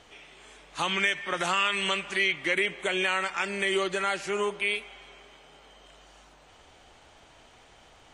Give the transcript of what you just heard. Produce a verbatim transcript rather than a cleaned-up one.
हमने प्रधानमंत्री गरीब कल्याण अन्न योजना शुरू की।